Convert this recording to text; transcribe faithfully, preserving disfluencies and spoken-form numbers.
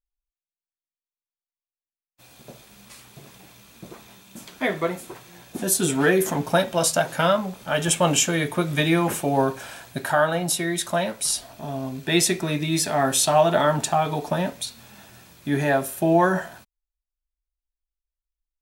Hi everybody, this is Ray from clamp plus dot com. I just wanted to show you a quick video for the Carlane series clamps. Um, basically these are solid arm toggle clamps. You have four